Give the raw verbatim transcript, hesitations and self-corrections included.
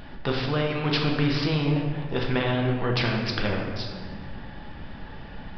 the flame which would be seen if man were transparent.